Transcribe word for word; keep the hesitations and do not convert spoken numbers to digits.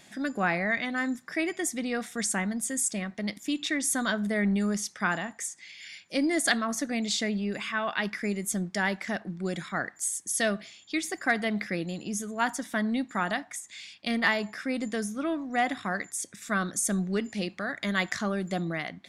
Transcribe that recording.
from Meguiar, and I've created this video for Simon Says Stamp, and it features some of their newest products. In this, I'm also going to show you how I created some die-cut wood hearts. So here's the card that I'm creating. It uses lots of fun new products, and I created those little red hearts from some wood paper, and I colored them red.